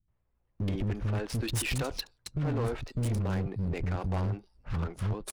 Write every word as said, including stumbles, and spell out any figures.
Ebenfalls durch die Stadt verläuft die Main-Neckar-Bahn Frankfurt